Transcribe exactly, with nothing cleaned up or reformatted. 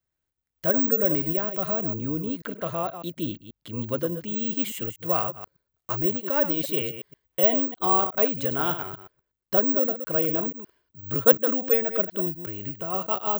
तण्डुलनिर्यातः न्यूनीकृतः इति किंवदन्तीः श्रुत्वा अमेरिकादेशे एन् आर् ऐ जनाः तण्डुलक्रयणं बृहद्रूपेण कर्तुं प्रेरिताः आसन्।